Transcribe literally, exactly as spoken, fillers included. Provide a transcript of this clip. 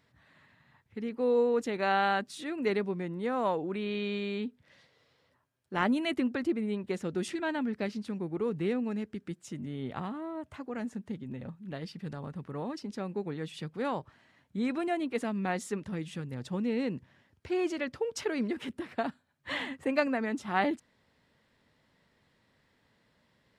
그리고 제가 쭉 내려보면요. 우리 라니네 등불티비님께서도 쉴만한 물가 신청곡으로 내용은 햇빛비치니. 아, 탁월한 선택이네요. 날씨 변화와 더불어 신청곡 올려주셨고요. 이분녀님께서 한 말씀 더 해주셨네요. 저는 페이지를 통째로 입력했다가 생각나면 잘